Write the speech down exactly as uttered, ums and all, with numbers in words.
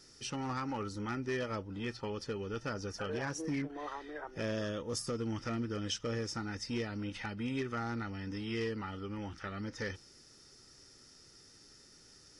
شما هم آرزومند قبولی اطاعات عبادات حضرت عالی هستیم. استاد محترم دانشگاه صنعتی امیرکبیر و نماینده مردم محترم تهران.